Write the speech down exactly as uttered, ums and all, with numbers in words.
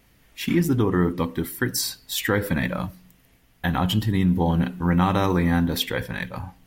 She is the daughter of Doctor Fritz Streifeneder and Argentinian-born Renata Leander Streifeneder.